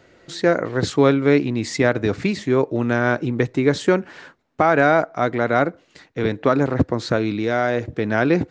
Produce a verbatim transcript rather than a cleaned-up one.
resuelve iniciar de oficio una investigación para aclarar eventuales responsabilidades penales